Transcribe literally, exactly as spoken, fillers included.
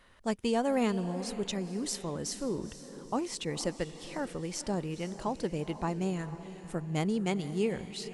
Like the other animals which are useful as food, oysters have been carefully studied and cultivated by man for many, many years.